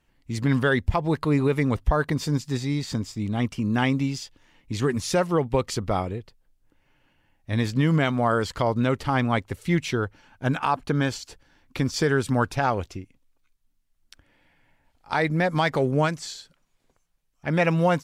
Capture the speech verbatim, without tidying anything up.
He's been very publicly living with Parkinson's disease since the nineteen nineties. He's written several books about it. And his new memoir is called No Time Like the Future, An Optimist Considers Mortality. I'd met Michael once. I met him once